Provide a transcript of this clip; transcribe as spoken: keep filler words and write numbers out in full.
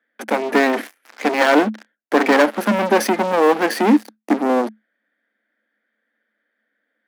bastante genial, porque era justamente así como vos decís, tipo,